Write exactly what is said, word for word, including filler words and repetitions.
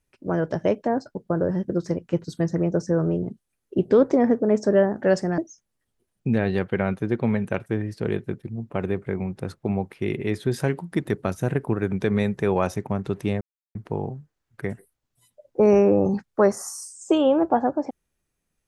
cuando te afectas o cuando dejas que tus, que tus pensamientos te dominen. ¿Y tú tienes alguna historia relacionada? Ya, ya, pero antes de comentarte esa historia, te tengo un par de preguntas, como que eso es algo que te pasa recurrentemente o hace cuánto tiempo, ¿qué? Eh, pues sí, me pasa ocasionalmente.